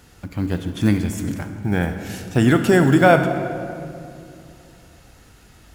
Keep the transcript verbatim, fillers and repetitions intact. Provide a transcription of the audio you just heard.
경기가 좀 진행이 됐습니다. 네. 자, 이렇게 우리가